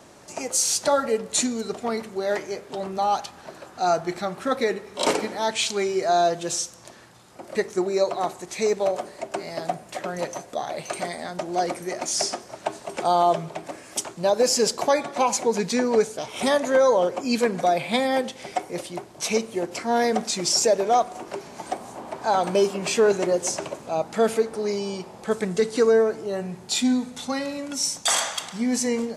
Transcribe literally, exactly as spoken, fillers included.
it's started to the point where it will not uh, become crooked. You can actually uh, just pick the wheel off the table and turn it by hand like this. Um, now this is quite possible to do with a hand drill or even by hand if you take your time to set it up, uh, making sure that it's uh, perfectly perpendicular in two planes, using